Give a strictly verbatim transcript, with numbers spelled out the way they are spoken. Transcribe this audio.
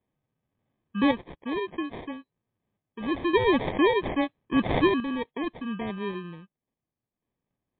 Бёрд-Стрэндингсе засияло солнце, и все были очень довольны.